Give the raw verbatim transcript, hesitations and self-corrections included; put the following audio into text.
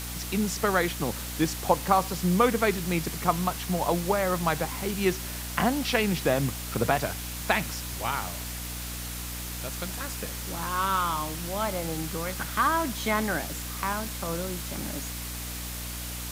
It's inspirational. This podcast has motivated me to become much more aware of my behaviors and change them for the better. Thanks. Wow. That's fantastic. Wow, what an endorsement. How generous. How totally generous.